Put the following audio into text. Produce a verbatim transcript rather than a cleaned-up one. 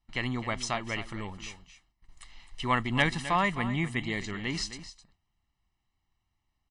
getting your website ready for launch. If you want to be notified when new videos are released,